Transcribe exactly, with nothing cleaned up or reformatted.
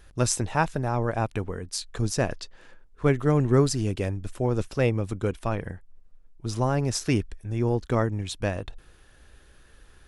Less than half an hour afterwards, Cosette, who had grown rosy again before the flame of a good fire, was lying asleep in the old gardener's bed.